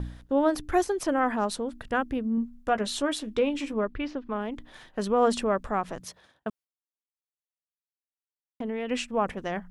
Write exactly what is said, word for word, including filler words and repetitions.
The woman's presence in our household could not be but a source of danger to our peace of mind, as well as to our profits. Henrietta should want her there.